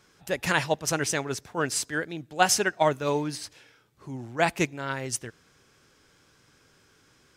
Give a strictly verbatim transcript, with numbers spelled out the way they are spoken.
that kind of help us understand what does poor in spirit mean. Blessed are those who recognize their